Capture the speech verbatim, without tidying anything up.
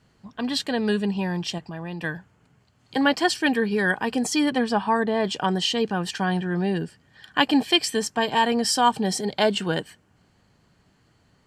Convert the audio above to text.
I'm just going to move in here and check my render. In my test render here, I can see that there's a hard edge on the shape I was trying to remove. I can fix this by adding a softness in edge width.